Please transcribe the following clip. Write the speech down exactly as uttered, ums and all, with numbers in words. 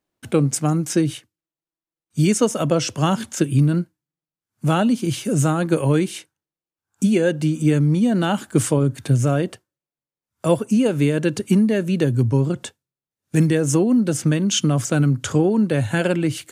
achtundzwanzig. Jesus aber sprach zu ihnen: Wahrlich, ich sage euch, ihr, die ihr mir nachgefolgt seid, auch ihr werdet in der Wiedergeburt, wenn der Sohn des Menschen auf seinem Thron der Herrlichkeit